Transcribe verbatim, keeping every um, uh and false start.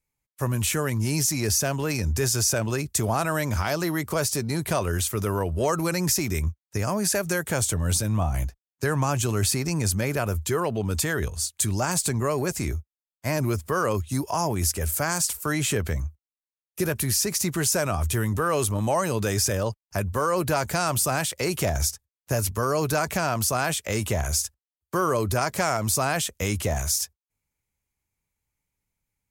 From ensuring easy assembly and disassembly to honoring highly requested new colors for their award-winning seating, they always have their customers in mind. Their modular seating is made out of durable materials to last and grow with you. And with Burrow, you always get fast, free shipping. Get up to sixty percent off during Burrow's Memorial Day sale at burrow.com slash ACAST. That's burrow.com slash ACAST. burrow.com slash ACAST.